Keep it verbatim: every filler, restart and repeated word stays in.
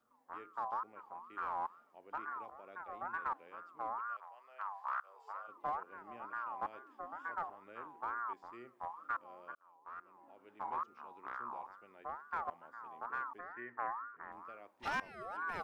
Երբ ստացվում է խնդիրը ավելի հրապարակային ներկայացում, բնական է սա կարող է միանշանակ խթանել, որպեսզի ավելի մեծ ուշադրություն դարձվեն այդ թեմամասերին, որպեսզի ինտերակտիվ